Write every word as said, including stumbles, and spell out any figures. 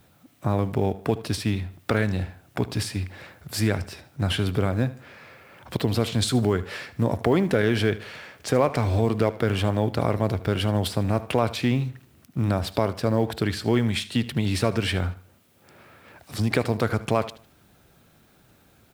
alebo poďte si pre ne, poďte si vziať naše zbrane. A potom začne súboj. No a pointa je, že celá tá horda Peržanov, tá armáda Peržanov sa natlačí na Spartanov, ktorí svojimi štítmi ich zadržia. A vzniká tam taká tlač.